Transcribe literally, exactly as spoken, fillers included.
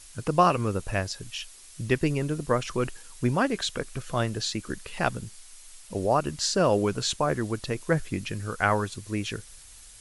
At the bottom of the passage, dipping into the brushwood, we might expect to find a secret cabin, a wadded cell where the Spider would take refuge in her hours of leisure.